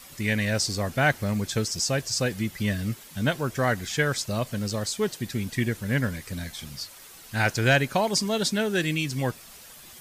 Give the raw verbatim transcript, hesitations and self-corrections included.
The N A S is our backbone, which hosts a site-to-site V P N, a network drive to share stuff, and is our switch between two different internet connections. After that, he called us and let us know that he needs more